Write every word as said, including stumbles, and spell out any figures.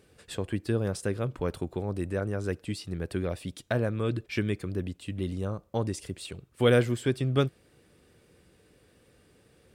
Sur Twitter et Instagram, pour être au courant des dernières actus cinématographiques à la mode, je mets comme d'habitude les liens en description. Voilà, je vous souhaite une bonne